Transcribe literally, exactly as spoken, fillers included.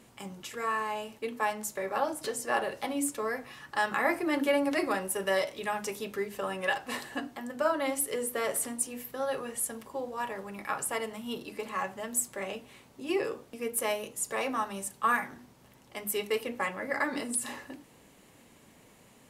and dry. You can find spray bottles just about at any store. Um, I recommend getting a big one so that you don't have to keep refilling it up. And the bonus is that since you filled it with some cool water when you're outside in the heat, you could have them spray you. You could say, spray mommy's arm, and see if they can find where your arm is.